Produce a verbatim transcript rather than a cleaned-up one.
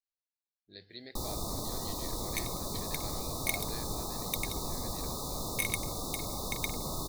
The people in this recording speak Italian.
Le prime quattro di ogni girone accedevano alla fase a delimitazione diretta.